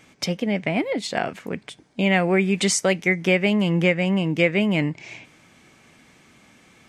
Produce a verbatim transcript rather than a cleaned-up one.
taken advantage of, which, you know, where you just like, you're giving and giving and giving and